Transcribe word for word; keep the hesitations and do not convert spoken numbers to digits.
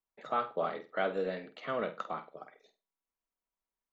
clockwise rather than counterclockwise.